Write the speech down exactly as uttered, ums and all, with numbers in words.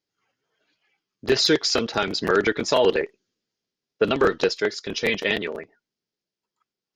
Districts sometimes merge or consolidate; the number of districts can change annually.